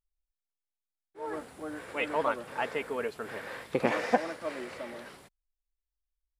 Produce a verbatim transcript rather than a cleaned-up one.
Wait, hold on. I take orders from him. Okay. I want to cover you somewhere.